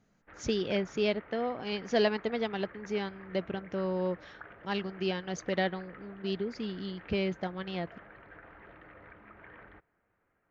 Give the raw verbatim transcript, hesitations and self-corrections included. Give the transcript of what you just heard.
Sí, es cierto. Eh, solamente me llama la atención de pronto algún día no esperar un, un virus y, y que esta humanidad